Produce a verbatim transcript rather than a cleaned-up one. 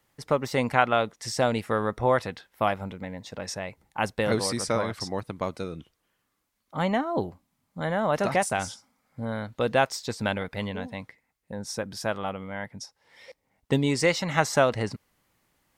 his publishing catalogue to Sony for a reported five hundred million, should I say, as Billboard How's he reports. Selling for more than Bob Dylan? I know. I know. I don't that's... get that. Uh, but that's just a matter of opinion, I think. It's said a lot of Americans. The musician has sold his